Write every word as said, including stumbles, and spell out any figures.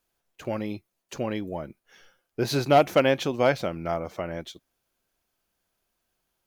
twenty twenty-one. This is not financial advice. I'm not a financial